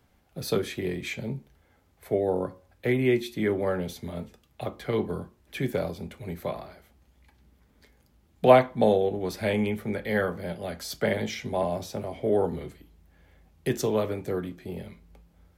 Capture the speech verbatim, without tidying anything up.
Association for A D H D Awareness Month, October two thousand twenty-five. Black mold was hanging from the air vent like Spanish moss in a horror movie. It's eleven thirty p.m.